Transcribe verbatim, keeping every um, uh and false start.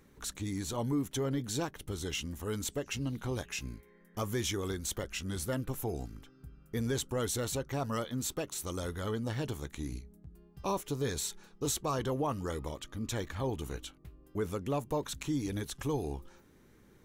Keys are moved to an exact position for inspection and collection. A visual inspection is then performed. In this process, a camera inspects the logo in the head of the key. After this, the Spider one robot can take hold of it. With the Glovebox key in its claw,